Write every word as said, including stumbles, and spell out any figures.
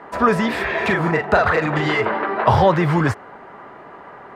explosif que vous n'êtes pas prêt d'oublier. Rendez-vous le